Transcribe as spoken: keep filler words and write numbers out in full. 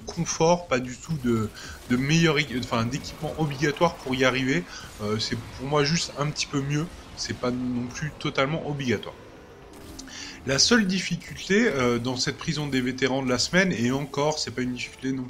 confort, pas du tout de, de meilleur, enfin d'équipement obligatoire pour y arriver. Euh, c'est pour moi juste un petit peu mieux, c'est pas non plus totalement obligatoire. La seule difficulté euh, dans cette prison des vétérans de la semaine, et encore, c'est pas une difficulté non